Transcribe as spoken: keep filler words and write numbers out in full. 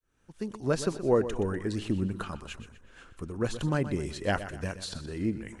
Think less of oratory as a human accomplishment for the rest of my days after that Sunday evening.